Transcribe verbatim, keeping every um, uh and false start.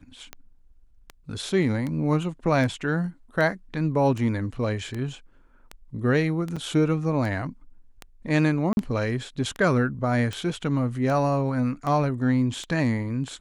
The ceiling was of plaster, cracked and bulging in places, gray with the soot of the lamp, and in one place discolored by a system of yellow and olive green stains